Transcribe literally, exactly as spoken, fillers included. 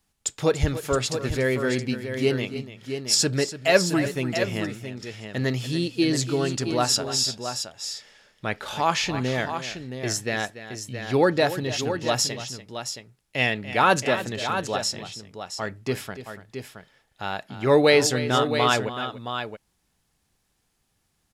to put him put, first put at the very, very beginning, very beginning. Submit, submit everything, to, everything him, to him, and then he and then, is, and then going, he to is going to bless us. My caution, My there, caution there is that, is that your definition, your of, blessing definition of blessing and, and God's, God's definition, God's of, blessing definition of blessing are different. Are different. Uh, your ways, uh, are, not ways are not my way.